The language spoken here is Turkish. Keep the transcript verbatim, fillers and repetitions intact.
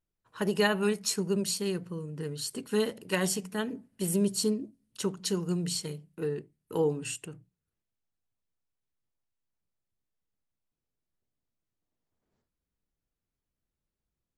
Hadi gel böyle çılgın bir şey yapalım demiştik ve gerçekten bizim için çok çılgın bir şey e, olmuştu.